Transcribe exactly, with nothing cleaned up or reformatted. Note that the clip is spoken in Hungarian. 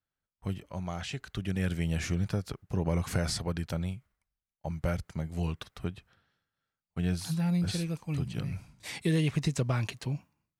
hogy a másik tudjon érvényesülni, tehát próbálok felszabadítani ampert, meg voltot, hogy, hogy ez... De nincs elég, akkor nincs elég. Ez egyébként itt a bánkító.